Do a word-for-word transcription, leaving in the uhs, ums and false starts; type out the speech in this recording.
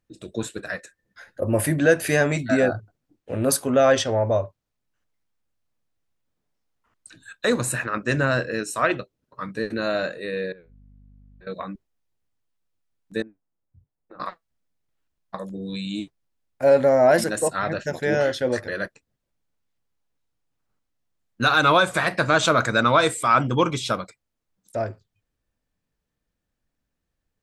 الطقوس بتاعتها. طب ما في بلاد فيها مية ديانة آه، والناس كلها عايشة مع بعض. ايوه بس احنا عندنا آه، صعايده، وعندنا آه، وعندنا عربويين، انا عايزك ناس تقف في قاعده في حتة فيها مطروح واخد شبكة. بالك. لا انا واقف في حته فيها شبكه، ده انا واقف عند برج الشبكه. طيب.